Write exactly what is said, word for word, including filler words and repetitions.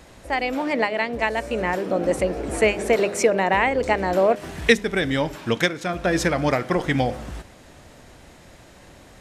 Estaremos en la gran gala final donde se, se seleccionará el ganador. Este premio lo que resalta es el amor al prójimo,